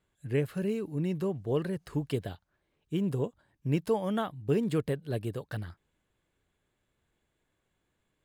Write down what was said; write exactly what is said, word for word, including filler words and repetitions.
ᱨᱮᱯᱷᱟᱨᱤ ᱩᱱᱤ ᱫᱚ ᱵᱚᱞ ᱨᱮᱭ ᱛᱷᱩ ᱠᱮᱫᱟ ᱾ ᱤᱧ ᱫᱚ ᱱᱤᱛᱚᱜ ᱚᱱᱟ ᱵᱟᱹᱧ ᱡᱚᱴᱮᱫ ᱞᱟᱹᱜᱤᱫᱚᱜ ᱠᱟᱱᱟ ᱾